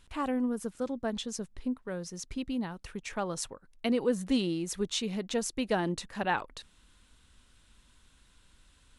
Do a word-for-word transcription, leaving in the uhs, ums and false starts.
pattern was of little bunches of pink roses peeping out through trellis work, and it was these which she had just begun to cut out.